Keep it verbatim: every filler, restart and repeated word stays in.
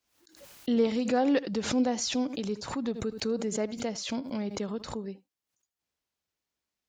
Les rigoles de fondations et les trous de poteaux des habitations ont été retrouvés.